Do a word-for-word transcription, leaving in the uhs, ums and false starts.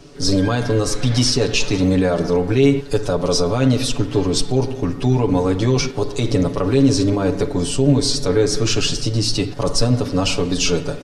Занимает у нас пятьдесят четыре миллиарда рублей. Это образование, физкультура и спорт, культура, молодежь. Вот эти направления занимают такую сумму и составляют свыше шестьдесят процентов нашего бюджета.